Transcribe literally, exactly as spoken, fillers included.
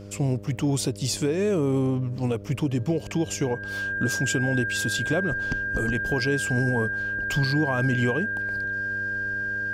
sont plutôt satisfaits. Euh, on a plutôt des bons retours sur le fonctionnement des pistes cyclables. Euh, les projets sont euh, toujours à améliorer.